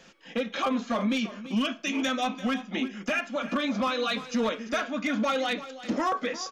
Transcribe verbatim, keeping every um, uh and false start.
It comes from me lifting them up with me. That's what brings my life joy. That's what gives my life purpose.